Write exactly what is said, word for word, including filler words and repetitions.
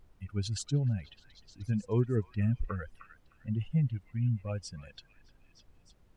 It was a still night, with an odor of damp earth and a hint of green buds in it.